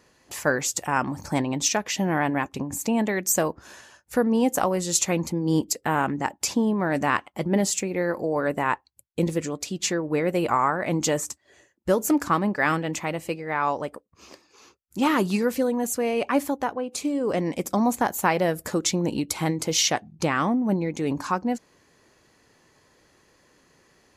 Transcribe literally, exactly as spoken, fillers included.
first um, with planning instruction or unwrapping standards. So for me, it's always just trying to meet um, that team or that administrator or that individual teacher where they are and just build some common ground and try to figure out like, yeah, you're feeling this way. I felt that way too. And it's almost that side of coaching that you tend to shut down when you're doing cognitive.